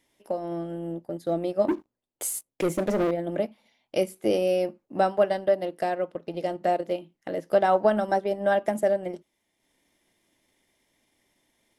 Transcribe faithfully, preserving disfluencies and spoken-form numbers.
con, con su amigo, ts- que siempre se me olvida el nombre, este, van volando en el carro porque llegan tarde a la escuela, o bueno, más bien no alcanzaron el